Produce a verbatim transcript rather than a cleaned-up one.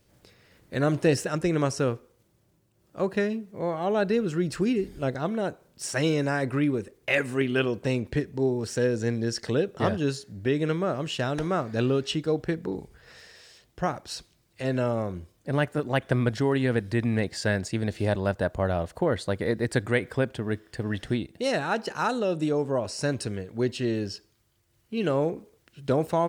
And I'm, th- I'm thinking to myself, okay, well, all I did was retweet it. Like, I'm not saying I agree with every little thing Pitbull says in this clip. Yeah. I'm just bigging him up. I'm shouting him out. That little Chico Pitbull. Props. And um and like the like the majority of it didn't make sense, even if you had left that part out. Of course, like it, it's a great clip to re- to retweet. Yeah, I, I love the overall sentiment, which is, you know, don't fall